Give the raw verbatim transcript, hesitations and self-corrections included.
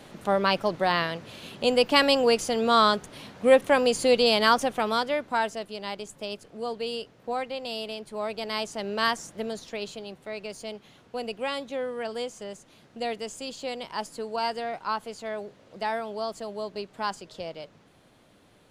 for Michael Brown. In the coming weeks and months, groups from Missouri and also from other parts of the United States will be coordinating to organize a mass demonstration in Ferguson when the grand jury releases their decision as to whether Officer Darren Wilson will be prosecuted.